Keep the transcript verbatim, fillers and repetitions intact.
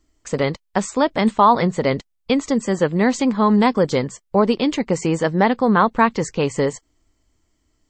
accident, a slip and fall incident, instances of nursing home negligence, or the intricacies of medical malpractice cases.